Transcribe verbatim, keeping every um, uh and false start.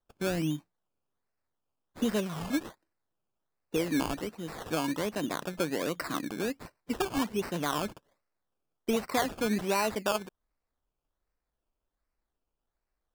Spring. He's alone? His magic is stronger than that of the royal candidate. You don't want to be allowed. These questions rise above the